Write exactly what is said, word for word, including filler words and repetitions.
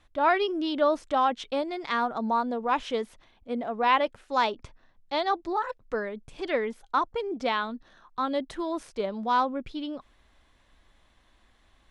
Darting needles dodge in and out among the rushes in erratic flight, and a blackbird titters up and down on a tool stem while repeating